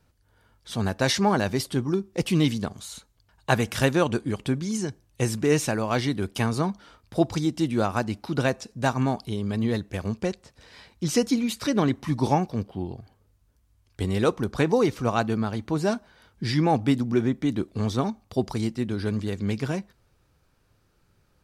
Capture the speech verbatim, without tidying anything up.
Son attachement à la veste bleue est une évidence. Avec Rêveur de Hurtebise, S B S alors âgé de quinze ans, propriété du haras des Coudrettes d'Armand et Emmanuel Perrompette, il s'est illustré dans les plus grands concours. Pénélope Le Prévost et Flora de Mariposa, jument B W P de onze ans, propriété de Geneviève Maigret,